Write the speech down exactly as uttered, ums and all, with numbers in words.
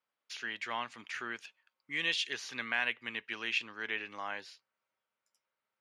History drawn from truth, Munich is cinematic manipulation rooted in lies.